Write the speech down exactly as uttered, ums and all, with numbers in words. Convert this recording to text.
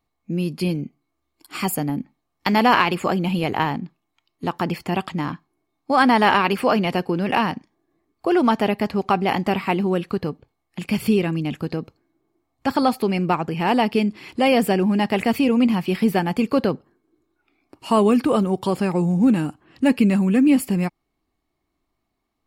ميدين. حسنا، أنا لا أعرف أين هي الآن. لقد افترقنا، وأنا لا أعرف أين تكون الآن. كل ما تركته قبل أن ترحل هو الكتب، الكثير من الكتب. تخلصت من بعضها، لكن لا يزال هناك الكثير منها في خزانة الكتب. حاولت أن أقاطعه هنا، لكنه لم يستمع.